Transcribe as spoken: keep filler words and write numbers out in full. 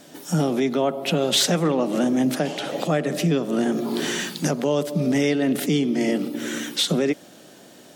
Uh, we got uh, several of them, in fact, quite a few of them. They're both male and female, so very